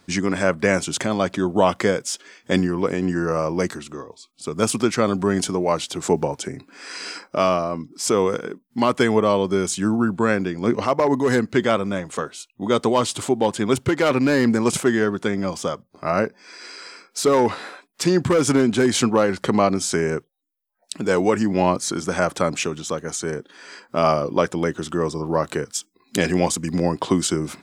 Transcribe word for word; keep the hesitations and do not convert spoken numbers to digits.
is you're going to have dancers, kind of like your Rockettes and your and your uh, Lakers girls. So that's what they're trying to bring to the Washington football team. Um, so uh, my thing with all of this, you're rebranding. How about we go ahead and pick out a name first? We got the Washington football team. Let's pick out a name, then let's figure everything else out. All right. So team president Jason Wright has come out and said that what he wants is the halftime show, just like I said, uh, like the Lakers girls or the Rockettes. And he wants to be more inclusive